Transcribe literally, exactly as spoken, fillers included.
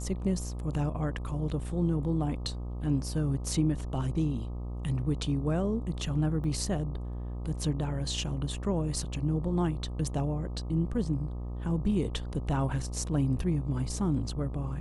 sickness, for thou art called a full noble knight, and so it seemeth by thee. And wit ye well, it shall never be said that Sir Darras shall destroy such a noble knight as thou art in prison, howbeit that thou hast slain three of my sons, whereby